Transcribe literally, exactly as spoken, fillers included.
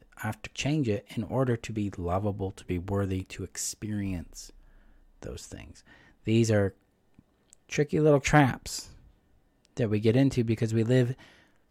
I have to change it in order to be lovable, to be worthy, to experience those things. These are tricky little traps that we get into because we live